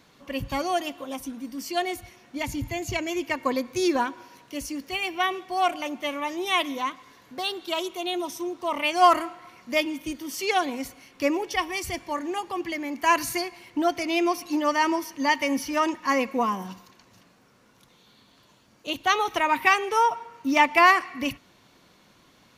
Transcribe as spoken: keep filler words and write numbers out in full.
prestadores, con las instituciones de asistencia médica colectiva, que si ustedes van por la interbalnearia, ven que ahí tenemos un corredor de instituciones que muchas veces por no complementarse no tenemos y no damos la atención adecuada. Estamos trabajando y acá